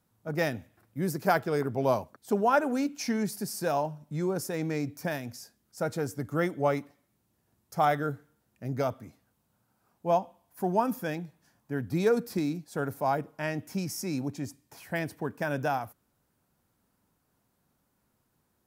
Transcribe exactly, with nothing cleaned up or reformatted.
Again, use the calculator below. So why do we choose to sell U S A-made tanks such as the Great White, Tiger, and Guppy? Well, for one thing, they're D O T certified and T C, which is Transport Canada.